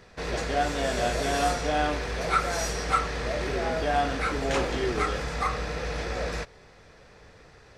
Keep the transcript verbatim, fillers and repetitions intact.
Down there now, down, down. Down and towards you with it.